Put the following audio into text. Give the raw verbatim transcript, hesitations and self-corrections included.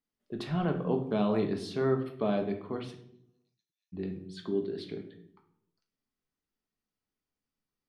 The town of Oak Valley is served by the Corsicana School District.